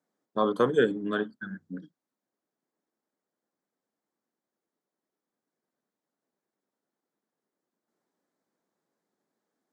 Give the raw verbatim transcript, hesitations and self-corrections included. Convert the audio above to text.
Tabii, tabii. Bunlar hiç sevmem.